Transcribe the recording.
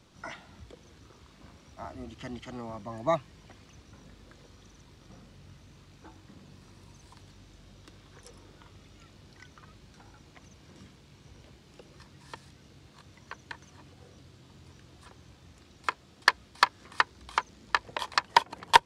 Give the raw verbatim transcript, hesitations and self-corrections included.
Ah, ini ikan-ikan abang-abang.